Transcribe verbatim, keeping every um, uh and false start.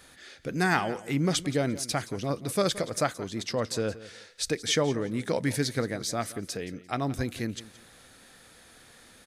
But now he must be going into tackles. Now, the first couple of tackles, he's tried to stick the shoulder in. You've got to be physical against the African team. And I'm thinking,